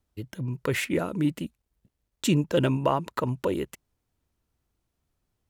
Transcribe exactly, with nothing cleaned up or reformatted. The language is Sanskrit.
एतं पश्यामीति चिन्तनं मां कम्पयति।